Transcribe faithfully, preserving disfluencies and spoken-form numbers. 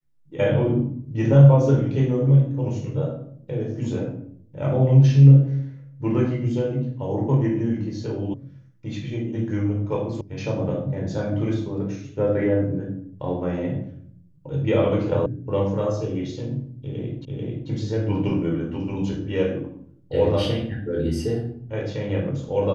Yani o birden fazla ülke görme konusunda evet güzel. Ama onun dışında buradaki güzellik Avrupa Birliği ülkesi olduğu hiçbir şekilde gümrük kapısı yaşamadan yani sen bir turist olarak Stuttgart'a geldiğinde Almanya'ya bir araba kiraladın. Buradan Fransa'ya geçtin. E, e, kimse seni durdurmuyor bile. Durdurulacak bir yer yok. Evet, Oradan Schengen bölgesi. evet Schengen bölgesi. Oradan